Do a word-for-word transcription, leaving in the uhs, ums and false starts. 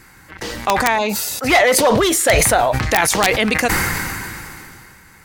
Okay? Yeah, it's what we say so. That's right. And because